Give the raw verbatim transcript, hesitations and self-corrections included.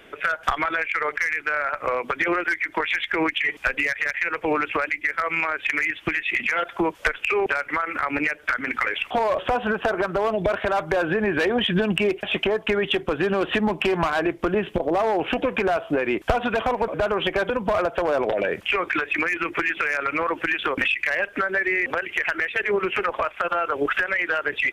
عمله شروع کړې ده په دې ورځو کې کوشش کوو چې د یحیی خیل په ولسوالۍ کې هم سیمه ییز پولیس ایجاد کو ترڅو د اټمن امنیت تامین کړي شي. خو تاسو د سرګندونو برخلاف بیا ځینې ځایونه شیدونکو شکایت کوي چې په ځینو سیمو کې محلي پولیس په غلا او شوکو کې لاس لري. تاسو د خلکو د ډول شکایتونو په اړه څه ویل غواړئ؟ څوک له سیمه ییزو پولیسو یا له نورو پولیسو شکایت نه لري، بلکې همیشه د ولسونو خواسته ده د غوښتنه ده چې